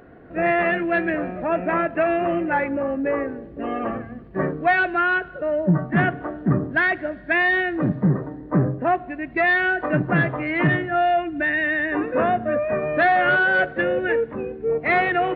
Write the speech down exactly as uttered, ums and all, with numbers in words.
Tell women, cause I don't like no men. Wear my clothes just like a fan. Talk to the girl just like any old man. Cause they say I do it, ain't no